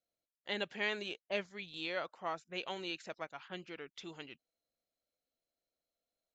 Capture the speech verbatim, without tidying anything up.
And apparently every year across they only accept like a hundred or two hundred.